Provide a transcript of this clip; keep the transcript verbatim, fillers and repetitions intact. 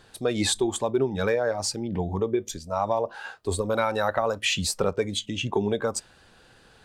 Jsme jistou slabinu měli a já jsem ji dlouhodobě přiznával, to znamená nějaká lepší, strategičtější komunikace.